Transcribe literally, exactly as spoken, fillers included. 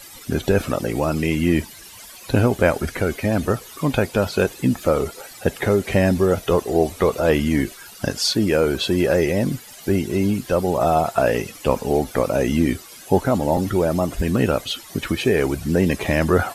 There's definitely one near you. To help out with CoCanberra, contact us at info at co canberra dot org dot a u. That's C O C A N B E R R A dot org dot a u. Or come along to our monthly meetups, which we share with NINA Canberra